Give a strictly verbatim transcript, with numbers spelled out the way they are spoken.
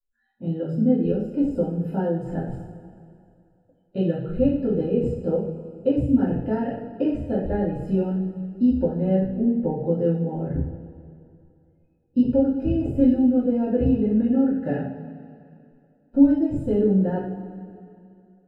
en los medios que son falsas. El objeto de esto es marcar esta tradición y poner un poco de humor. ¿Y por qué es el uno de abril en Menorca? Puede ser un dato